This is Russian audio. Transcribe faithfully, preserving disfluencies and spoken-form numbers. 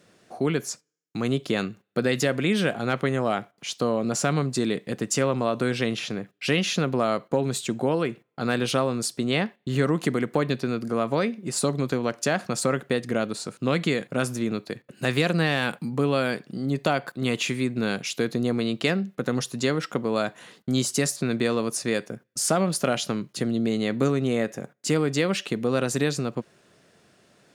Хулиц – манекен. Подойдя ближе, она поняла, что на самом деле это тело молодой женщины. Женщина была полностью голой, она лежала на спине, ее руки были подняты над головой и согнуты в локтях на сорок пять градусов, ноги раздвинуты. Наверное, было не так неочевидно, что это не манекен, потому что девушка была неестественно белого цвета. Самым страшным, тем не менее, было не это. Тело девушки было разрезано по